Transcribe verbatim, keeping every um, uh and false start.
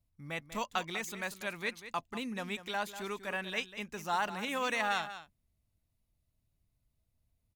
ਮੈਥੋਂ ਅਗਲੇ ਸਮੈਸਟਰ ਵਿੱਚ ਆਪਣੀ ਨਵੀਂ ਕਲਾਸ ਸ਼ੁਰੂ ਕਰਨ ਲਈ ਇੰਤਜ਼ਾਰ ਨਹੀਂ ਹੋ ਰਿਹਾ!